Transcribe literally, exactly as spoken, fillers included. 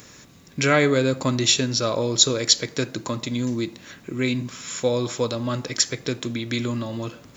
Dry weather conditions are also expected to continue, with rainfall for the month expected to be below normal.